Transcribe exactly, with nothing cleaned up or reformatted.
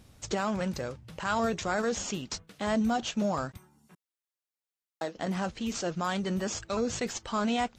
down window, power driver's seat, and much more. And have peace of mind in this oh six Pontiac